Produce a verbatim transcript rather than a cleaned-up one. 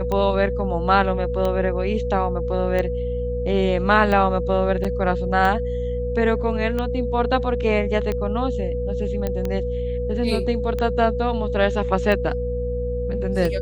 me puedo ver como malo, me puedo ver egoísta o me puedo ver eh, mala o me puedo ver descorazonada, pero con él no te importa porque él ya te conoce, no sé si me entendés. Entonces no te Sí, importa tanto mostrar esa faceta, ¿me sí, entendés?